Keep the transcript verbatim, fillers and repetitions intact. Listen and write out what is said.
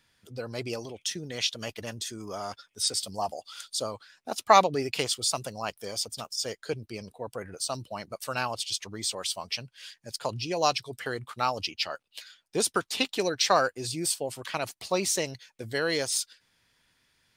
they're maybe a little too niche to make it into uh, the system level. So that's probably the case with something like this. It's not to say it couldn't be incorporated at some point, but for now it's just a resource function. It's called geological period chronology chart. This particular chart is useful for kind of placing the various